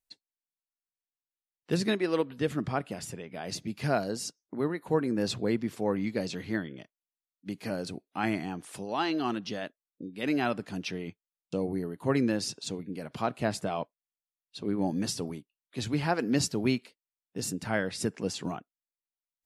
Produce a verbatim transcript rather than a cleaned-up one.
This is going to be a little bit different podcast today, guys, because we're recording this way before you guys are hearing it, because I am flying on a jet and getting out of the country. So we are recording this so we can get a podcast out so we won't miss a week, because we haven't missed a week this entire Sithless run.